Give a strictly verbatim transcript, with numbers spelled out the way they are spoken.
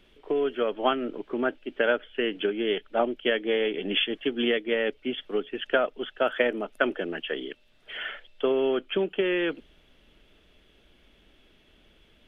को जो अफगान हुकूमत की तरफ से जो ये इक़दाम किया गया, इनिशिएटिव लिया गया है पीस प्रोसेस का, उसका खैर मकदम करना चाहिए। तो चूँकि